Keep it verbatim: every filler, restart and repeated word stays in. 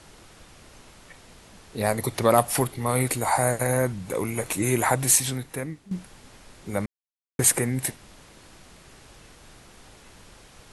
يعني كنت بلعب فورتنايت لحد اقول لك ايه، لحد السيزون الثامن لما بس كانت